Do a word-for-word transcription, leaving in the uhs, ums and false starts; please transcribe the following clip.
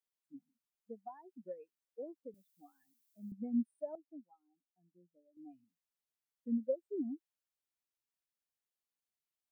divide grapes or finished wine, and then sell the wine under their name. The negociant